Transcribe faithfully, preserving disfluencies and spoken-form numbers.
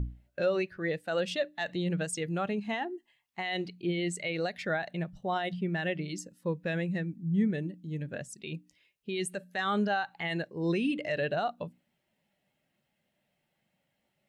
Early Career Fellowship at the University of Nottingham, and is a lecturer in Applied Humanities for Birmingham Newman University. He is the founder and lead editor of